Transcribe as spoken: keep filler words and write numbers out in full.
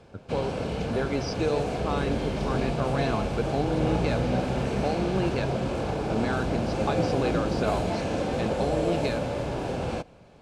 Quote, there is still time to turn it around, but only if, only if Americans isolate ourselves, and only if